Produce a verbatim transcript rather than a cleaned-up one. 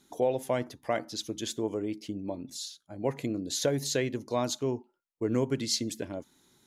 qualified to practice for just over eighteen months. I'm working on the south side of Glasgow, where nobody seems to have